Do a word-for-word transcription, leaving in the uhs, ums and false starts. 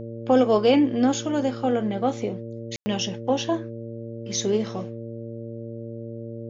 Paul Gauguin no solo dejó los negocios, sino a su esposa y su hijo.